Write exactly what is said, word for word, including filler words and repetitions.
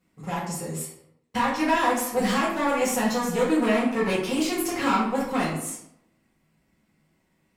Practices. Pack your bags with high-quality essentials you'll be wearing for vacations to come with Quince.